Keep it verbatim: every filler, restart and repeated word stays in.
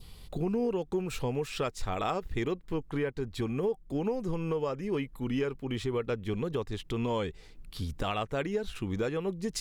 কোনো রকম সমস্যা ছাড়া ফেরত প্রক্রিয়াটার জন্য কোনো ধন্যবাদই ওই কুরিয়ার পরিষেবাটার জন্য যথেষ্ট নয়। কী তাড়াতাড়ি আর সুবিধাজনক যে